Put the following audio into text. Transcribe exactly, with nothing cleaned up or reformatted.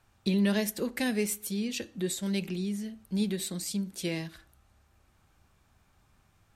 Il ne reste aucun vestige de son église ni de son cimetière.